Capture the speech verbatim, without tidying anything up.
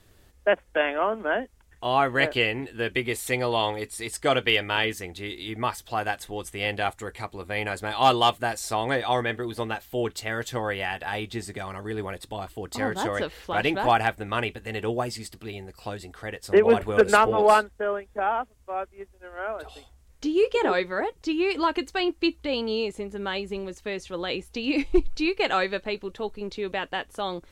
That's bang on, mate. I reckon yeah. the biggest sing-along, it's it's got to be Amazing. You, you must play that towards the end after a couple of vinos, mate. I love that song. I, I remember it was on that Ford Territory ad ages ago, and I really wanted to buy a Ford Territory. Oh, that's a but I didn't quite have the money, but then it always used to be in the closing credits on it Wide World of Sports. It was the number one selling car for five years in a row, I think. Do you get over it? Do you, like, it's been fifteen years since Amazing was first released. Do you do you get over people talking to you about that song